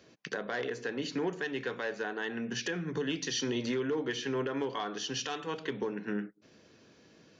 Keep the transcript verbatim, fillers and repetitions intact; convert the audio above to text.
Dabei ist er nicht notwendigerweise an einen bestimmten politischen, ideologischen oder moralischen Standort gebunden.